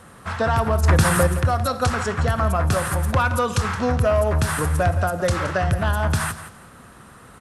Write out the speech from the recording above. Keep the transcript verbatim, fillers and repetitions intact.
After Hours, che non mi ricordo come si chiama, ma dopo guardo su Google Roberta dei Verdena.